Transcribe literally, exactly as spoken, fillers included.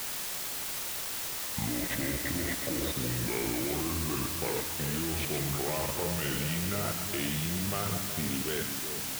Los otros cofundadores del partido son Rafa Medina e Imma Silvestre.